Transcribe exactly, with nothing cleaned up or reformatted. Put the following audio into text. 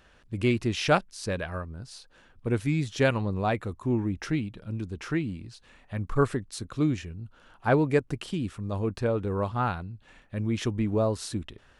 "The gate is shut," said Aramis, "but if these gentlemen like a cool retreat under the trees and perfect seclusion, I will get the key from the Hôtel de Rohan, and we shall be well suited."